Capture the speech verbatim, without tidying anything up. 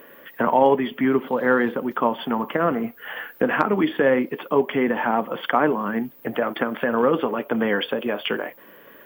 and all these beautiful areas that we call Sonoma County, then how do we say it's okay to have a skyline in downtown Santa Rosa like the mayor said yesterday?